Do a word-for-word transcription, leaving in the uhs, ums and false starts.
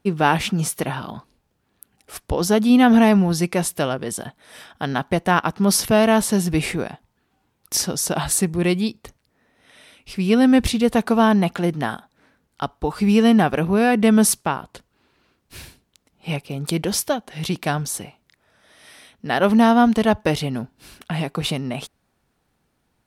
i vášní strhal. V pozadí nám hraje muzika z televize a napjatá atmosféra se zvyšuje. Co se asi bude dít? Chvíli mi přijde taková neklidná a po chvíli navrhuje, jdeme spát. Jak jen tě dostat, říkám si. Narovnávám teda peřinu a jakože nechci.